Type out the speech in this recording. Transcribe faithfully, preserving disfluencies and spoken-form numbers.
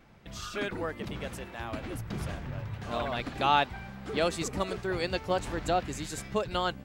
It should work if he gets it now at this percent. But, oh, oh my God. Yoshi's coming through in the clutch for Duck as he's just putting on